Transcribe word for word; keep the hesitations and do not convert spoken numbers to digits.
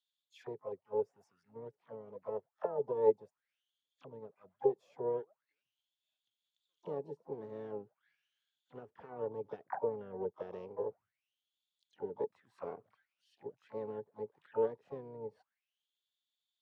shape like this. This is North Carolina Golf all day, just coming up a bit short. Yeah, I just didn't have enough power to make that corner with that angle. It's a little bit too soft. See what Chandler can make the correction. He's